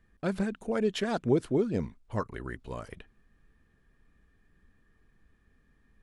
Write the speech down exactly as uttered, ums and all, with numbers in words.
"I've had quite a chat with William," Hartley replied.